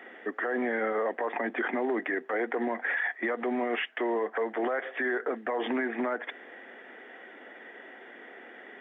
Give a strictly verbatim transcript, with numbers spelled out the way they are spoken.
Крайне опасная технология, поэтому я думаю, что власти должны знать